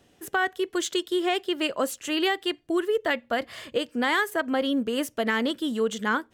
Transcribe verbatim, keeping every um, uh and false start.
इस बात की पुष्टि की है कि वे ऑस्ट्रेलिया के पूर्वी तट पर एक नया सबमरीन बेस बनाने की योजना